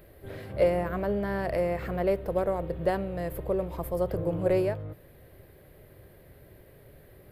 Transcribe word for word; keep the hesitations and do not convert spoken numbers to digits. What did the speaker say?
عملنا حملات تبرع بالدم في كل محافظات الجمهورية.